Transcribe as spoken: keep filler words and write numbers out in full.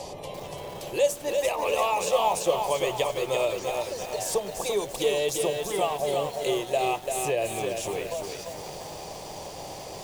Laisse-les perdre leur argent sur le premier garde-meuble. Ils sont pris au piège, ils sont plus un rond, et là, c'est à nous de jouer.